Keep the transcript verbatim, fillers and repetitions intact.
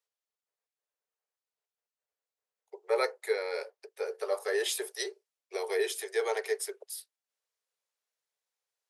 خد بالك، آه، انت انت لو خيشت في دي، لو خيشت في دي يبقى انا كده كسبت.